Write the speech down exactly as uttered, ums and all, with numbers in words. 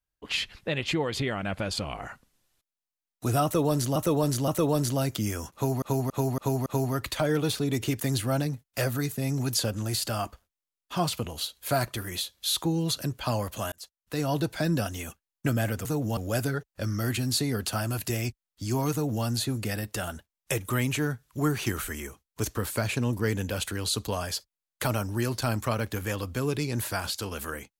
then it's yours here on F S R. Without the ones, love the ones, love the ones like you, who, who, who, who, who work tirelessly to keep things running, everything would suddenly stop. Hospitals, factories, schools, and power plants, they all depend on you. No matter the weather, emergency, or time of day, you're the ones who get it done. At Grainger, we're here for you with professional-grade industrial supplies. Count on real-time product availability and fast delivery.